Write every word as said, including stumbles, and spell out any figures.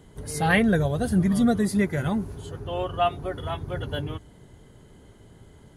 Sign लगा हुआ था संदीप जी, मैं तो इसलिए कह रहा हूँ। रामगढ़ रामगढ़ धन्यवाद।